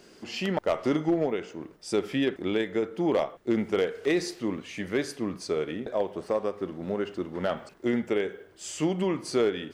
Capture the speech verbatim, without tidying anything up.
Și ca Târgu Mureșul să fie legătura între estul și vestul țării, autostrada Târgu Mureș-Târgu Neamț, între sudul țării